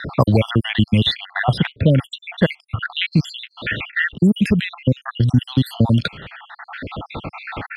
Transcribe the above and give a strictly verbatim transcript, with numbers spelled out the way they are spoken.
a well-ready nation after the point of we need to be aware of newly formed